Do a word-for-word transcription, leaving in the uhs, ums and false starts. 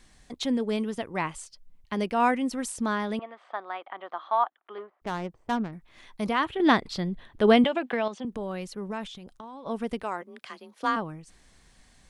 And the wind was at rest, and the gardens were smiling in the sunlight under the hot blue sky of summer. And after luncheon, the Wendover girls and boys were rushing all over the garden cutting flowers.